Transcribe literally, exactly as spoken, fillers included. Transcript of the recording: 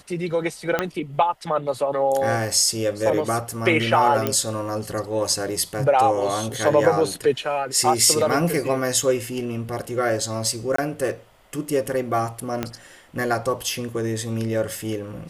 ti dico che sicuramente i Batman sono, Eh sì, è vero, i sono Batman di Nolan speciali. sono un'altra cosa rispetto Bravo, s- anche sono agli proprio altri. speciali, Sì, sì, ma assolutamente anche sì. come i suoi film in particolare sono sicuramente tutti e tre i Batman nella top cinque dei suoi miglior film.